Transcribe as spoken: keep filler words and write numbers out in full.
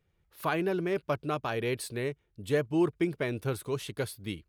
Final میں Patna pyrites نے جے پور پنک پینتھرز کو شکست دی ۔